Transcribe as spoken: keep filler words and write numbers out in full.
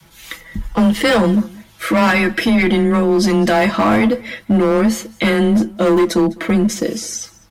On film, Fry appeared in roles in "Die Hard", "North", and "A Little Princess".